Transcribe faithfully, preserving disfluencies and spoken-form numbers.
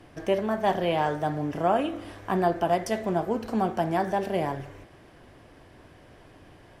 al terme de Real de Montroi, en el paratge conegut com el Penyal del Real.